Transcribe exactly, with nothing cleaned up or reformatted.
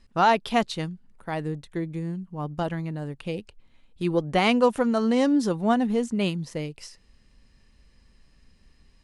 "If I catch him," cried the dragoon, while buttering another cake, "he will dangle from the limbs of one of his namesakes."